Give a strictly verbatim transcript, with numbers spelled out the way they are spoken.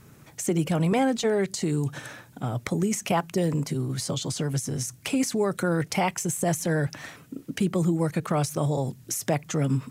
city county manager to uh, police captain to social services caseworker, tax assessor, people who work across the whole spectrum